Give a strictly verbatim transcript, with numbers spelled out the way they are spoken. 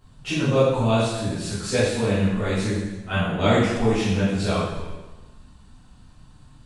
Jitterbug caused to the successful enterpriser on a large portion of his output.